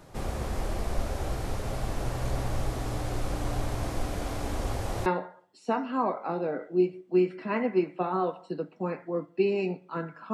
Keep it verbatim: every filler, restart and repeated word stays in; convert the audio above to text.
Now, somehow or other, we've we've kind of evolved to the point where being uncomfortable